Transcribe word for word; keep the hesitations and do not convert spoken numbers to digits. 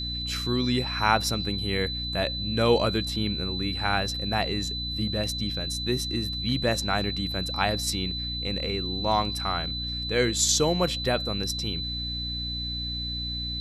truly have something here that no other team in the league has, and that is the best defense. This is the best Niner defense I have seen in a long time. There is so much depth on this team.